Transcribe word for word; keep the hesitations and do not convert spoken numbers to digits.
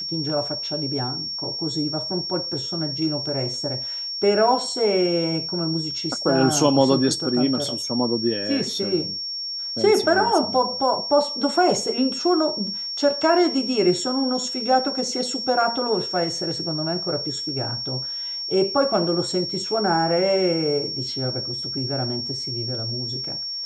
tinge la faccia di bianco, così va a fare un po' il personaggino per essere. Però se come Quello è il suo musicista ho modo di sentito tante esprimersi, il robe. suo modo di Sì, essere, sì. Sì, penso che però insomma. po- po- po- lo fa essere, il suo no- cercare di dire sono uno sfigato che si è superato lo fa essere secondo me ancora più sfigato. E poi quando lo senti suonare dici, vabbè, questo qui veramente si vive la musica.